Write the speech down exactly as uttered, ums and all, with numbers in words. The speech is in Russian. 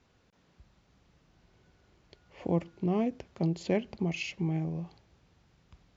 фортнайт концерт маршмелло